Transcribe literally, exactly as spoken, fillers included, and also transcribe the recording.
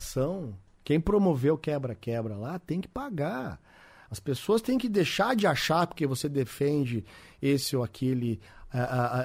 Quem promoveu quebra-quebra lá tem que pagar. As pessoas têm que deixar de achar porque você defende esse ou aquele... A, a,